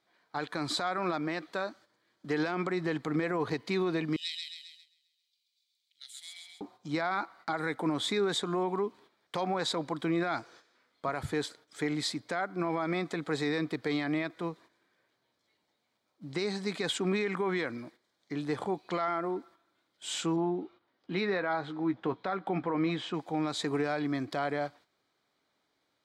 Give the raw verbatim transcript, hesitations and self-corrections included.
alcanzaron la meta del hambre y del primer objetivo del milenio. La FAO ya ha reconocido ese logro. Tomo esa oportunidad para fe felicitar nuevamente al presidente Peña Nieto. Desde que asumió el gobierno, él dejó claro su liderazgo y total compromiso con la seguridad alimentaria